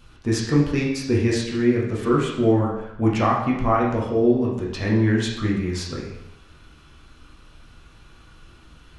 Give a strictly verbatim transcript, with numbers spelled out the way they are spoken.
This completes the history of the First War, which occupied the whole of the ten years previously.